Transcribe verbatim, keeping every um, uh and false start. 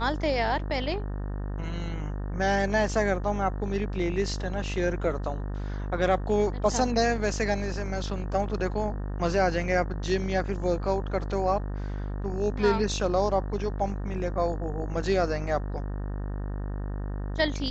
हाल थे यार पहले। हम्म मैं ना ऐसा करता हूँ, मैं आपको मेरी प्लेलिस्ट है ना शेयर करता हूँ। अगर आपको अच्छा। पसंद है वैसे गाने जैसे मैं सुनता हूँ तो देखो मजे आ जाएंगे। आप जिम या फिर वर्कआउट करते हो आप, तो वो हाँ, प्लेलिस्ट चलाओ और आपको जो पंप मिलेगा, ओ हो हो मजे आ जाएंगे आपको। चल ठीक।